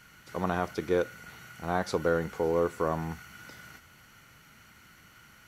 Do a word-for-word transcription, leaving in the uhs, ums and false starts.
I'm going to have to get an axle bearing puller from